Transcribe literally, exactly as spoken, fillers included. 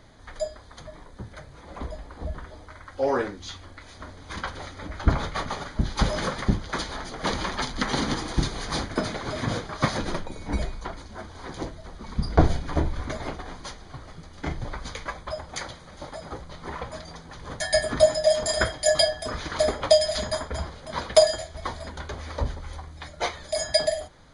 Orange.